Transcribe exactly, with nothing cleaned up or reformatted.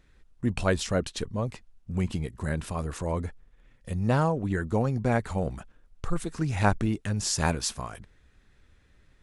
replied Striped Chipmunk, winking at Grandfather Frog. "And now we are going back home, perfectly happy and satisfied."